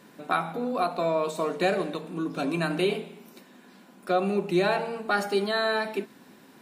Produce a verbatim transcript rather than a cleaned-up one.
paku atau solder untuk melubangi nanti. Kemudian pastinya kita